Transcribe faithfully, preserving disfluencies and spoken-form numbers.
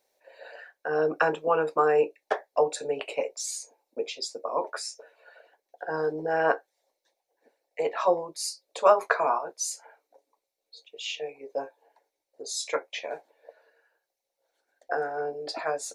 um, and one of my Alter Me kits, which is the box, and uh, it holds twelve cards. Let's just show you the, the structure, and has